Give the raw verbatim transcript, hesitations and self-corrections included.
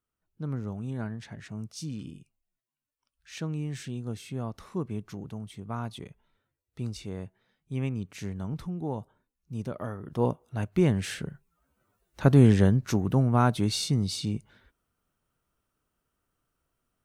那么容易让人产生记忆。声音是一个需要特别主动去挖掘，并且因为你只能通过你的耳朵来辨识，它对人主动挖掘信息